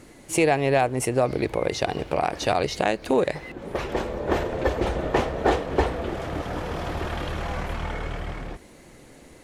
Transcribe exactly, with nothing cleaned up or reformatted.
Licencirani radnici dobili povećanje plaća, ali šta je tu je?